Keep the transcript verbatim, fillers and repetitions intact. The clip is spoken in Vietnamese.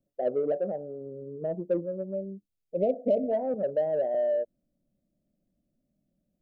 tại vì là cái thằng Man City nó nó nó rớt kém quá, thành ra là